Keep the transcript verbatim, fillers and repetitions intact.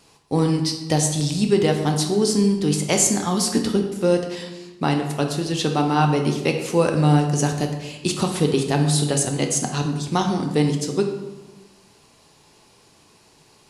und dass die Liebe der Franzosen durchs Essen ausgedrückt wird. Meine französische Mama, wenn ich wegfuhr, immer gesagt hat, ich koche für dich, dann musst du das am letzten Abend nicht machen und wenn ich zurück